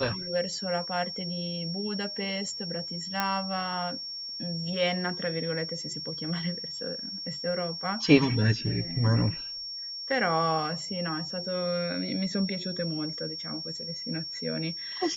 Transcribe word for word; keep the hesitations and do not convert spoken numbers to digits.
più verso la parte di Budapest, Bratislava, Vienna, tra virgolette, se si può chiamare verso Est Europa. Sì, vabbè, sì, più o Eh, meno. Però sì, no, è stato, mi, mi sono piaciute molto, diciamo, queste destinazioni.